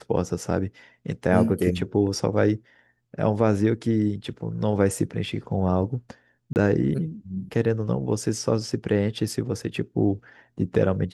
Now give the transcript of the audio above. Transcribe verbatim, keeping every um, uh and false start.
força, sabe? Então é algo que, Entendo. tipo, só vai. É um vazio que, tipo, não vai se preencher com algo. Daí, Uhum. querendo ou não, você só se preenche se você, tipo, literalmente